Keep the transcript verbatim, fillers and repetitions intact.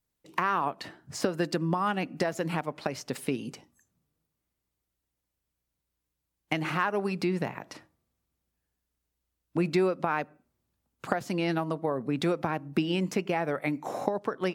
out so the demonic doesn't have a place to feed. And how do we do that? We do it by pressing in on the word. We do it by being together and corporately